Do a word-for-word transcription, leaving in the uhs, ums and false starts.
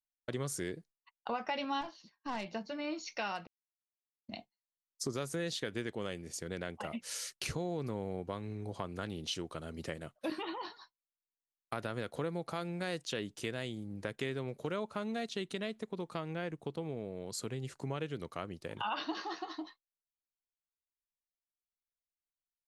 あります？あ、わかります。はい。雑念しかね。そう、雑念しか出てこないんですよね。なんか、はい。今日の晩ご飯何にしようかなみたいな。あ、ダメだ。これも考えちゃいけないんだけれども、これを考えちゃいけないってことを考えることも、それに含まれるのかみたいな。あ